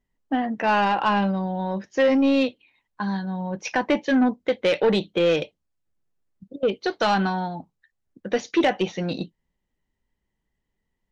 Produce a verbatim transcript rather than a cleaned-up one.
なんか、あの、普通に、あの、地下鉄乗ってて降りて、で、ちょっとあの、私ピラティスに行